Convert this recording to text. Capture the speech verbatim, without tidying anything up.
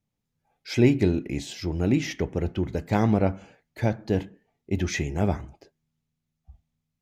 Schlegel es schurnalist, operatur da camera, cötter ed uschè inavant.